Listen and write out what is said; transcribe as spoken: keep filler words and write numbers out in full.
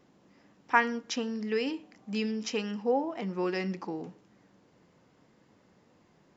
Pan Cheng Lui Lim Cheng Hoe and Roland Goh